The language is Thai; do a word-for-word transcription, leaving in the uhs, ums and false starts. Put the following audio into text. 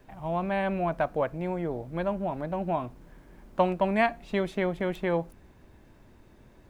เพราะว่าแม่มัวแต่ปวดนิ้วอยู่ไม่ต้องห่วงไม่ต้องห่วงตรงตรงเนี้ยชิวชิวชิวชิว